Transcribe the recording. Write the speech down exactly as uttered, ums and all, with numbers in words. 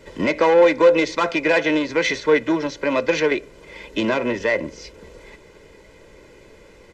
Neka u ovoj godini svaki građanin izvrši svoju dužnost prema državi i narodnoj zajednici.